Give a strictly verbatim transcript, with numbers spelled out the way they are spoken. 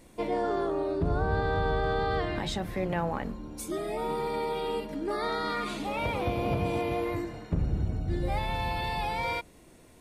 I shall fear no one. Take my hand.